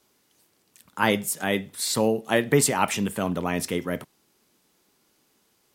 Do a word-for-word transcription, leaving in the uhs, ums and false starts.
I'd I sold I basically optioned the film to Lionsgate right